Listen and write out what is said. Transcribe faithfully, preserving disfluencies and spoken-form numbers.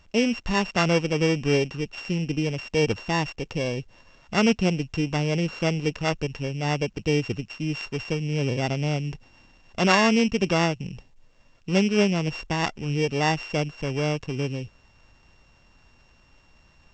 Ames passed on over the little bridge, which seemed to be in a state of fast decay, unattended to by any friendly carpenter now that the days of its use were so nearly at an end, and on into the garden, lingering on the spot where he had last said farewell to Lily.